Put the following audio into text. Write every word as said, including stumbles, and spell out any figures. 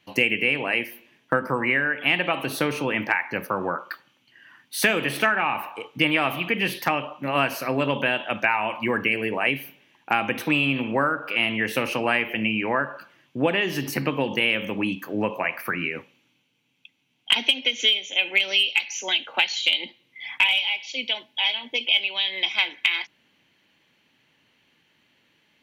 day-to-day life, her career, and about the social impact of her work. So to start off, Danielle, if you could just tell us a little bit about your daily life uh, between work and your social life in New York. What does a typical day of the week look like for you? I think this is a really excellent question. I actually don't, I don't think anyone has asked